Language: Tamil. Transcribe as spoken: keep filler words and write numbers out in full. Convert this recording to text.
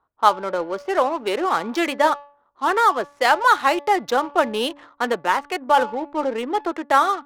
அவனோட உசரம் வெறும் அஞ்சடி தான். ஆனா அவன் செம்ம ஹைட்டா ஜம்ப் பண்ணி அந்த பாஸ்கெட் பால் ஹூப்போட ரிம்ம தொட்டுட்டான்.